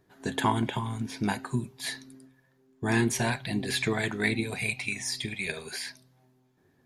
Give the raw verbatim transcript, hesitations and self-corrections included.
The Tauntauns Macoutes ransacked and destroyed Radio Haiti's studios.